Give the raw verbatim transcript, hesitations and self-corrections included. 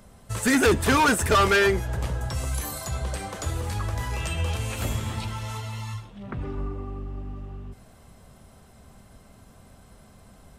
Season two is coming!